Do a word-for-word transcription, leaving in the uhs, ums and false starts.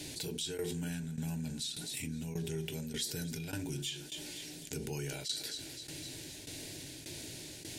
to observe men and omens in order to understand the language?" the boy asked.